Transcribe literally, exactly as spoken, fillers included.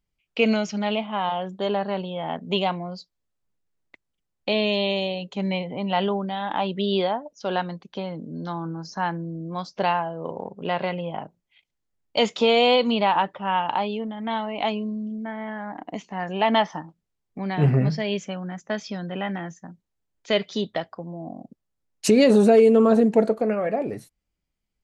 que no son alejadas de la realidad. Digamos, eh, que en, e- en la luna hay vida, solamente que no nos han mostrado la realidad. Es que, mira, acá hay una nave, hay una, está la NASA, una, ¿cómo Ujú. se dice? Una estación de la NASA, cerquita, como, Sí, eso es ahí nomás en Puerto Canaverales.